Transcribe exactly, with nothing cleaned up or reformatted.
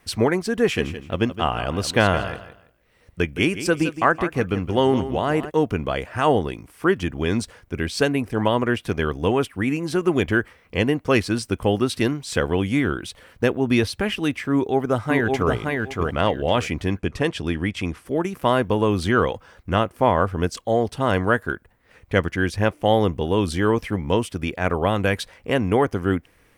This morning's edition of An Eye on the Sky. The gates of the Arctic have been blown wide open by howling, frigid winds that are sending thermometers to their lowest readings of the winter and in places the coldest in several years. That will be especially true over the higher over terrain, the higher terrain. With Mount Washington potentially reaching forty-five below zero, not far from its all-time record. Temperatures have fallen below zero through most of the Adirondacks and north of Route